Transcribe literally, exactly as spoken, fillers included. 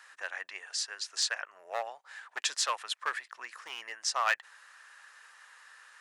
That idea, says the satin wall, which itself is perfectly clean inside.